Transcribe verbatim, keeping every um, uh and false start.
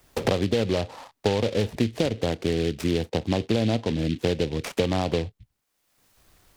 La videbla, por esti certa, ke ĝi estas malplena, komence de voĉdonado.